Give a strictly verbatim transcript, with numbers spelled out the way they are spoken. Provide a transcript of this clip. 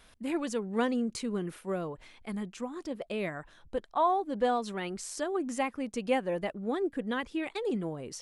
There was a running to and fro, and a draught of air, but all the bells rang so exactly together that one could not hear any noise.